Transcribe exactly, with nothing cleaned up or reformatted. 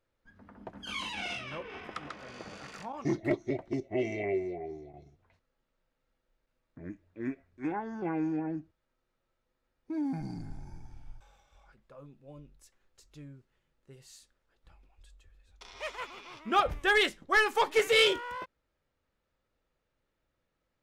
Nope. I can't. I don't want to do this. I don't want to do this. No! There he is! Where the fuck is he?